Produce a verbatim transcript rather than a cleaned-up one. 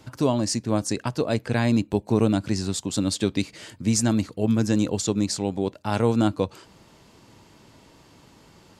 aktuálnej situácii, a to aj krajiny po koronakríze so skúsenosťou tých významných obmedzení osobných slobôd a rovnako